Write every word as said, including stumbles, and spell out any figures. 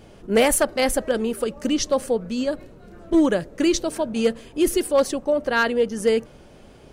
Nessa peça, para mim, foi cristofobia pura, cristofobia. E se fosse o contrário, eu ia dizer